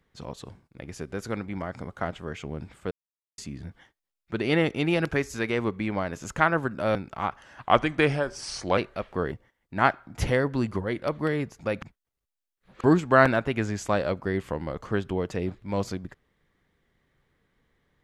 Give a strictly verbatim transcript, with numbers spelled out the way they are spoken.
also. Like I said, that's going to be my controversial one for the season. But the Indiana Pacers, I gave a B minus. It's kind of, uh, I, I think they had slight upgrade. Not terribly great upgrades. Like, Bruce Brown, I think, is a slight upgrade from uh, Chris Duarte, mostly because